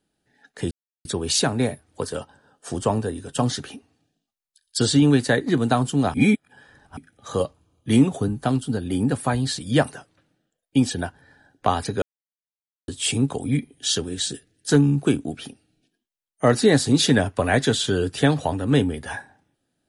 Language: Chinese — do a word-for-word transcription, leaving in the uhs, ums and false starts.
可以作为项链或者服装的一个装饰品。只是因为在日文当中啊，鱼和灵魂当中的灵的发音是一样的，因此呢，把这个群狗玉视为是珍贵物品。而这件神器呢，本来就是天皇的妹妹的